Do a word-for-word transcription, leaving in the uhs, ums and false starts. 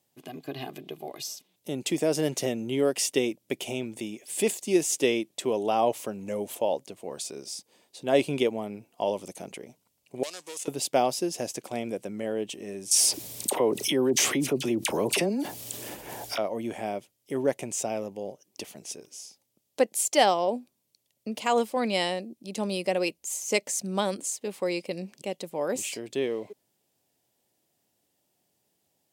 of them could have a divorce. In two thousand ten, New York State became the fiftieth state to allow for no-fault divorces. So now you can get one all over the country. One or both of the spouses has to claim that the marriage is, quote, irretrievably broken, uh, or you have irreconcilable differences. But still, in California, you told me you got to wait six months before you can get divorced. You sure do.